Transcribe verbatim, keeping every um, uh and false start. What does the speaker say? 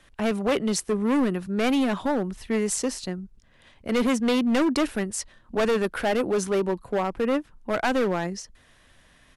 I have witnessed the ruin of many a home through this system, and it has made no difference whether the credit was labeled cooperative or otherwise.